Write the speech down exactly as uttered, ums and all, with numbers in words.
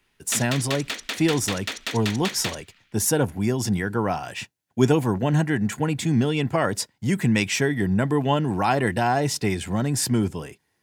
It sounds like, feels like, or looks like the set of wheels in your garage. With over one hundred twenty-two million parts, you can make sure your number one ride or die stays running smoothly.